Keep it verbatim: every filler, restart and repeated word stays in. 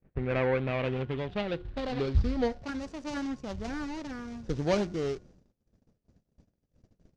señora gobernadora Jennifer González. Pero lo hicimos. ¿Cuándo se va a anunciar? ¿Ya ahora? Se supone que